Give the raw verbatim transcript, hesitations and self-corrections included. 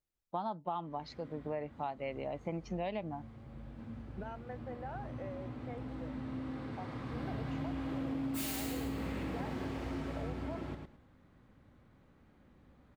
bana bambaşka duygular ifade ediyor. Senin için de öyle mi? Ben mesela e, şeydi, aslında uçmak istiyorum. Yani gerçekten ortam